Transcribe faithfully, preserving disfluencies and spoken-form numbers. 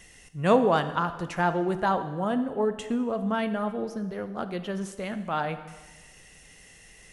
No one ought to travel without one or two of my novels in their luggage as a standby.